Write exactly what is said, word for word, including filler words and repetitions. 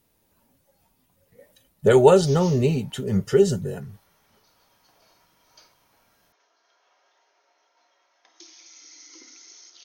There was no need to imprison them.